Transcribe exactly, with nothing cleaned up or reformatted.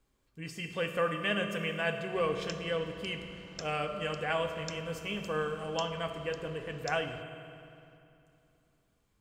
V C played thirty minutes. I mean, that duo should be able to keep uh, you know, Dallas maybe in this game for long enough to get them to hit value.